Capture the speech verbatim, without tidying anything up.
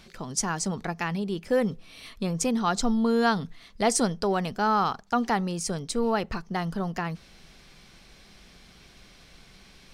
ของชาวสมุทรปราการให้ดีขึ้นอย่างเช่นหอชมเมืองและส่วนตัวเนี่ยก็ต้องการมีส่วนช่วยผลักดันโครงการ